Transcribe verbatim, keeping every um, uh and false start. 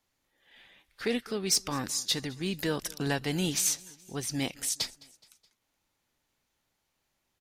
Critical response to the rebuilt La Venice was mixed.